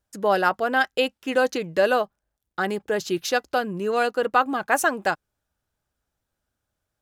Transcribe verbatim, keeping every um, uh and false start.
बॉलापोंदा एक किडो चिड्डलो आनी प्रशिक्षक तो निवळ करपाक म्हाका सांगता.